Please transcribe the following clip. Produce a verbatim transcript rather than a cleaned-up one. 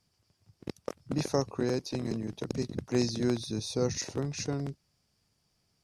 Before creating a new topic, please use the search function